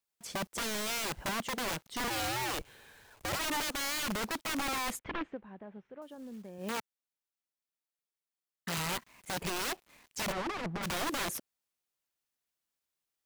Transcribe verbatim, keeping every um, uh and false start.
진짜 병주가 왔죠. 우리 엄마가 누구 때문에 스트레스 받아서 쓰러졌는데. À, giờ thế, chị muốn một buổi đấu về